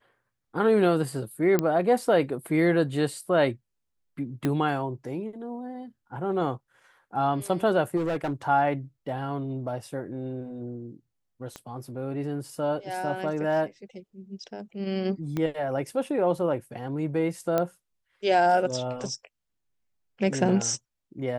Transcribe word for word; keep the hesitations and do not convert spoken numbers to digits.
I don't even know if this is a fear, but I guess like a fear to just like b- do my own thing in a way. I don't know. Um, sometimes I Mm, feel like I'm tied down by certain responsibilities and stuff, yeah, stuff like like the that. expectations and stuff. Mm, Yeah, like especially also like family based stuff. yeah, that's So, that's makes you know, sense. yeah.